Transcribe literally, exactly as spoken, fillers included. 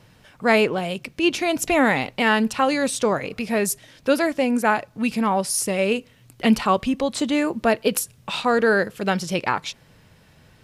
right? Like, be transparent and tell your story, because those are things that we can all say and tell people to do, but it's harder for them to take action.